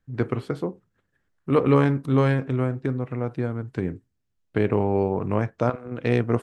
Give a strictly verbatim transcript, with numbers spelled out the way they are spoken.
de proceso, lo, lo, en- lo en- lo entiendo relativamente bien, pero no es tan eh,